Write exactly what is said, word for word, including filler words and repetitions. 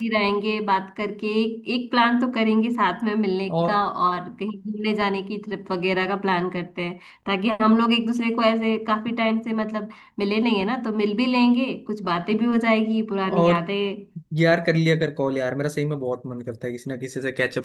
रहेंगे बात करके, एक, एक प्लान तो करेंगे साथ में मिलने और का, और कहीं घूमने जाने की ट्रिप वगैरह का प्लान करते हैं, ताकि हम लोग एक दूसरे को ऐसे काफी टाइम से मतलब मिले नहीं है ना, तो मिल भी लेंगे, कुछ बातें भी हो जाएगी, पुरानी और यादें। यार कर लिया कर कॉल यार, मेरा सही में बहुत मन करता है किसी ना किसी से कैचअप